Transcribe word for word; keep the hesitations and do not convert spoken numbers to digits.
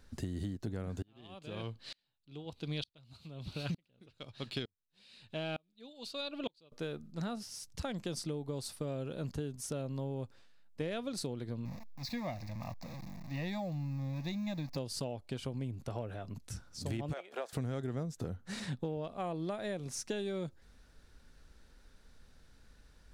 Garanti hit och garanti ja, dit. Det ja. låter mer spännande än vad det är. Ja, kul. Eh, jo, och så är det väl också att eh, den här tanken slog oss för en tid sedan, och det är väl så liksom, jag ska ju vara ärlig med att vi är ju omringade utav saker som inte har hänt. Som vi man... peppras från höger och vänster. Och alla älskar ju